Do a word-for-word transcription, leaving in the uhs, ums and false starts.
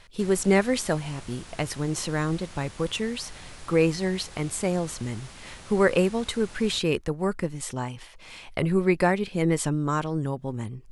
He was never so happy as when surrounded by butchers, grazers, and salesmen who were able to appreciate the work of his life and who regarded him as a model nobleman.